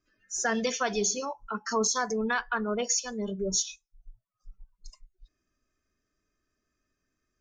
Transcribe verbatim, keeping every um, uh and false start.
Sande falleció a causa de una anorexia nerviosa.